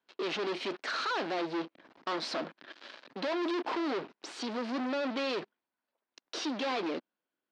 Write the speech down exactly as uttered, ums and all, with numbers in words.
et je les fais travailler ensemble. Donc du coup, si vous vous demandez qui gagne,